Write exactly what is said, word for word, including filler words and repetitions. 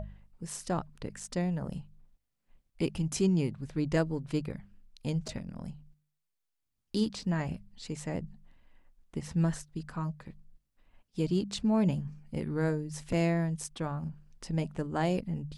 was stopped externally. It continued with redoubled vigor internally. Each night, she said, this must be conquered. Yet each morning it rose fair and strong to make the light and